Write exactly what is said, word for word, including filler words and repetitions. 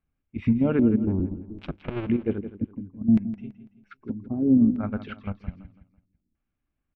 I signori del ball, leader dei componenti, scompaiono dalla circolazione.